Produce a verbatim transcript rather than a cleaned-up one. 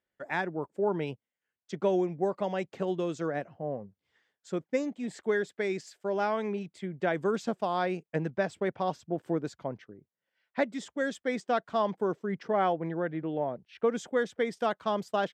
ad work for me to go and work on my Killdozer at home. So thank you, Squarespace, for allowing me to diversify in the best way possible for this country. Head to squarespace dot com for a free trial when you're ready to launch. Go to squarespace dot com slash